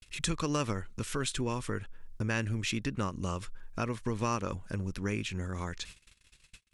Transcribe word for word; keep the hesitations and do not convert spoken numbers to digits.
She took a lover, the first who offered, a man whom she did not love, out of bravado and with rage in her heart.